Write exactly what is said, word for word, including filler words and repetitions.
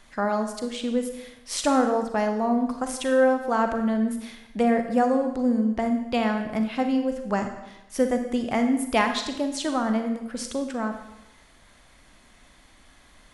Charles, till she was startled by a long cluster of laburnums, their yellow bloom bent down and heavy with wet, so that the ends dashed against her bonnet in the crystal drop.